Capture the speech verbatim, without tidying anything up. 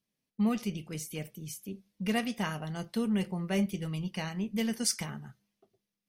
Molti di questi artisti gravitavano attorno ai conventi domenicani della Toscana.